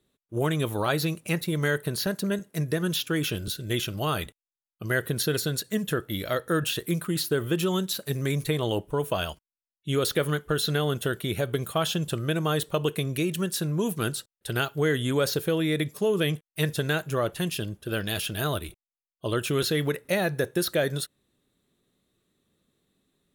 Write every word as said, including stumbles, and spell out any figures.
warning of rising anti-American sentiment and demonstrations nationwide. American citizens in Turkey are urged to increase their vigilance and maintain a low profile. U S government personnel in Turkey have been cautioned to minimize public engagements and movements, to not wear U S-affiliated clothing, and to not draw attention to their nationality. Alert U S A would add that this guidance